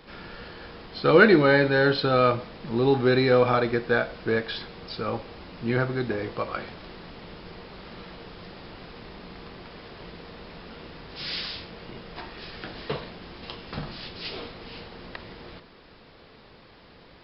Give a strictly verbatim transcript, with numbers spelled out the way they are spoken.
So anyway, there's a little video how to get that fixed. So you have a good day. Bye-bye.